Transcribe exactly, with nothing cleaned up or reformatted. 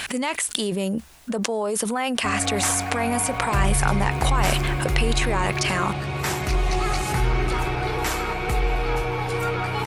The next evening, the boys of Lancaster sprang a surprise on that quiet but patriotic town.